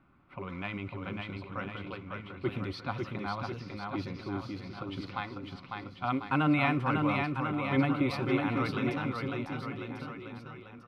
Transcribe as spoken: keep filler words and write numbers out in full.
following naming conventions appropriately. We can do static analysis using tools using such as Clang. Um, and on the Android world, we make use of the Android linter.